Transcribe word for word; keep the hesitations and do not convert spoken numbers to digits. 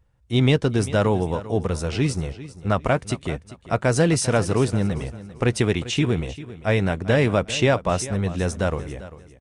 И методы здорового образа жизни на практике оказались разрозненными, противоречивыми, а иногда и вообще опасными для здоровья.